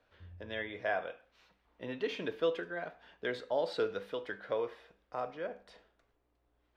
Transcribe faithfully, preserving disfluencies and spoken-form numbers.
And there you have it. In addition to filter graph, there's also the filter coef object.